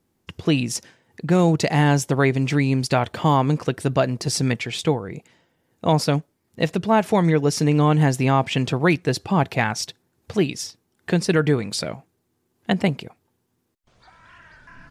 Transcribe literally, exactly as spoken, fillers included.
please go to as the raven dreams dot com and click the button to submit your story. Also, if the platform you're listening on has the option to rate this podcast, please consider doing so. And thank you.